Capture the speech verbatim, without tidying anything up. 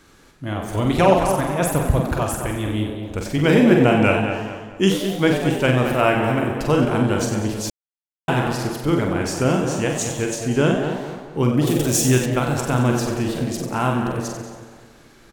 Ja, freue mich auch. Das ist mein erster Podcast, Benjamin. Das kriegen wir hin miteinander. Ich möchte dich gleich mal fragen, wir haben einen tollen Anlass, nämlich zwei Jahre bist du jetzt Bürgermeister, das ist jetzt, jetzt wieder. Und mich interessiert, wie war das damals für dich an diesem Abend, als